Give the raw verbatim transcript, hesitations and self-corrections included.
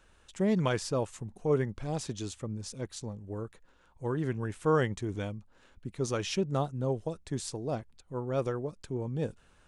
restrained myself from quoting passages from this excellent work, or even referring to them, because I should not know what to select, or rather what to omit.